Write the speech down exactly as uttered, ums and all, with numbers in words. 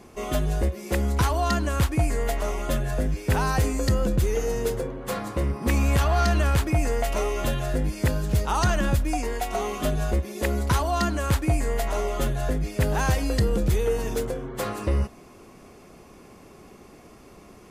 I wanna be okay. Are you okay? Me, I wanna be okay. I wanna be okay. I wanna be okay. Are you okay?